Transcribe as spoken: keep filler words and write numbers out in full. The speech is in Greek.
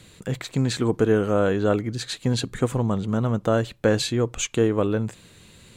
έχει ξεκινήσει λίγο περίεργα η Ζάλγκιρις, ξεκίνησε πιο φορμανισμένα, μετά έχει πέσει όπως και η Βαλένθια.